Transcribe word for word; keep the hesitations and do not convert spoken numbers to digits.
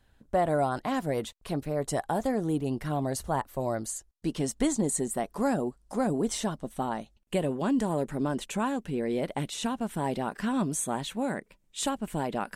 Better on average compared to other leading commerce platforms, because businesses that grow grow with Shopify. Get a one dollar per month trial period at shopify dot com slash work. shopify dot